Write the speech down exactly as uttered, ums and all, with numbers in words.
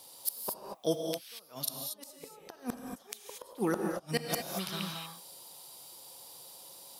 없어요. 삼십 분까지도 올라가는데